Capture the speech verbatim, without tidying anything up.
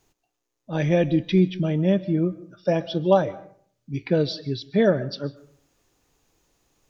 I had to teach my nephew the facts of life because his parents are